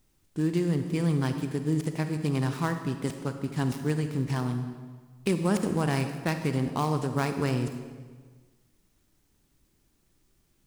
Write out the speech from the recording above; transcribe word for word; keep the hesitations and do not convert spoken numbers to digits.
voodoo and feeling like you could lose everything in a heartbeat, this book becomes really compelling. It wasn't what I expected in all of the right ways.